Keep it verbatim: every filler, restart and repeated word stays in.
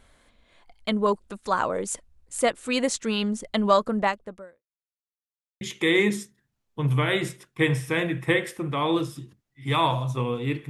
and woke the flowers, set free the streams, and welcomed back the birds. Ich gehst und weißt, kennst seine Texte und alles, ja, also irgendwie